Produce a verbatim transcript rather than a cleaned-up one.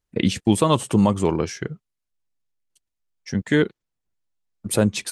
E, iş bulsan da tutunmak zorlaşıyor. Çünkü sen çık